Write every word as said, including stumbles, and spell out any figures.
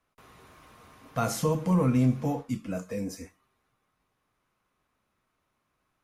Pasó por Olimpo y Platense.